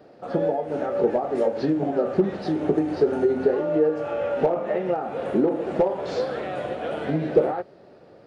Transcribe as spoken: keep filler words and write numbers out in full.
Gewonnenen Akrobatik auf siebenhundertfünfzig Kubikzentimeter Indien von England, Luke Fox, die drei